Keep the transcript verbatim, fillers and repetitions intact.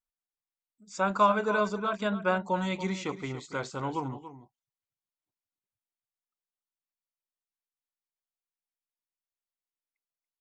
Sen kahveleri hazırlarken ben konuya giriş yapayım istersen, olur mu?